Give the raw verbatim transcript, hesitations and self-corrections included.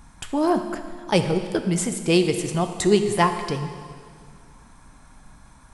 Twerk, I hope that Missus Davis is not too exacting.